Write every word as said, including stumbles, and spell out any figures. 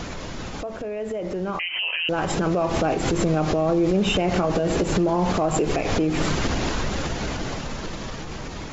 For couriers that do not have a large number of flights to Singapore, using share counters is more cost-effective.